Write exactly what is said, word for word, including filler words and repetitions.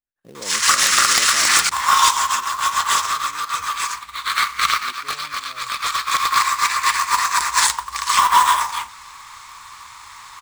ايوه يا باشا معلومات عامة.